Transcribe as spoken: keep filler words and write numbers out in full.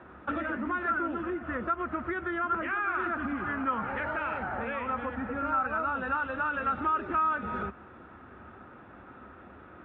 Con las manos tú. Estamos sufriendo y llevamos ya. Ya, sufriendo. Ya está. Venga, una posición larga. Dale, dale, dale. Las marcas.